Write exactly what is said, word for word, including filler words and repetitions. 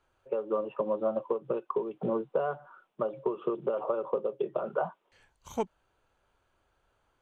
که از دانش آموزان خود به کووید نوزده مجبور شد درهای خود را ببندند. خب